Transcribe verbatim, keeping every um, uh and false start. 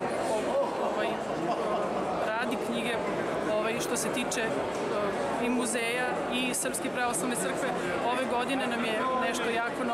ovaj, radi knjige ovaj, što se tiče i muzeja i Srpske pravoslavne crkve. Ove godine nam je nešto jako